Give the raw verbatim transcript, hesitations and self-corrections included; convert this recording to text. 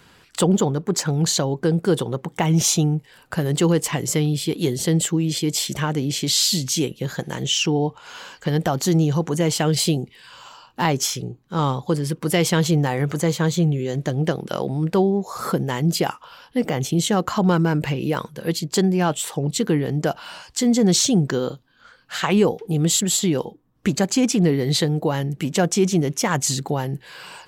种种的不成熟跟各种的不甘心，可能就会产生一些衍生出一些其他的一些事件，也很难说，可能导致你以后不再相信爱情啊，或者是不再相信男人，不再相信女人等等的，我们都很难讲。那感情是要靠慢慢培养的，而且真的要从这个人的真正的性格，还有你们是不是有比较接近的人生观，比较接近的价值观